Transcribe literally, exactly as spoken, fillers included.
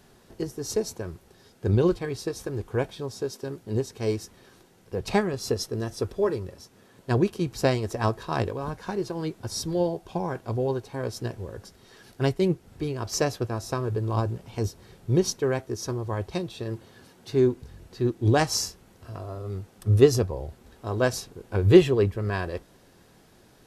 is the system, the military system, the correctional system, in this case, the terrorist system that's supporting this. Now, we keep saying it's Al-Qaeda. Well, Al-Qaeda is only a small part of all the terrorist networks. And I think being obsessed with Osama bin Laden has misdirected some of our attention to, to less um, visible, uh, less uh, visually dramatic